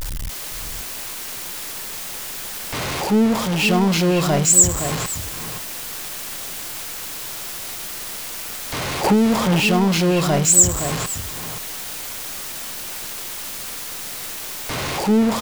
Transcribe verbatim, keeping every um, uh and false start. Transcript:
Cours Jean Jaurès. Cours Jean Jaurès. Cours